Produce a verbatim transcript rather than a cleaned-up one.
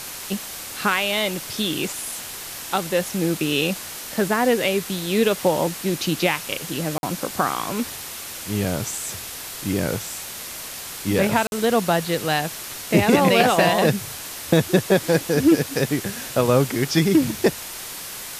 high-end piece of this movie, because that is a beautiful Gucci jacket he has on for prom. Yes. Yes. Yes. They had a little budget left. They had a little. Hello, Gucci.